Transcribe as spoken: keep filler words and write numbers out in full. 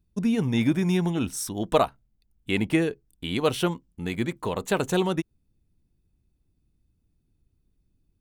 പുതിയ നികുതി നിയമങ്ങൾ സൂപ്പറാ! എനിക്ക് ഈ വർഷം നികുതി കുറച്ചടച്ചാൽ മതി.